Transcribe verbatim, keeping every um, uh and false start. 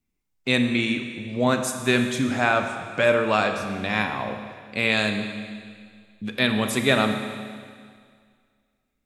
in me wants them to have better lives now. And and once again, I'm